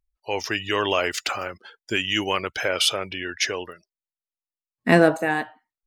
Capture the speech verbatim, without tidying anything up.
over your lifetime that you want to pass on to your children. I love that.